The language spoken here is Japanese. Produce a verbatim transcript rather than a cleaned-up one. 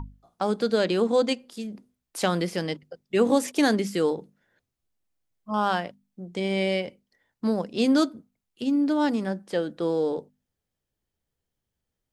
アウトドア両方できちゃうんですよね。両方好きなんですよ。はい。で、もうインド、インドアになっちゃうと、